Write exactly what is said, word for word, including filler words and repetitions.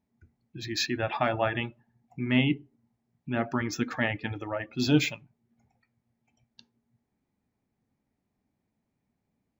As you see that highlighting, mate, and that brings the crank into the right position.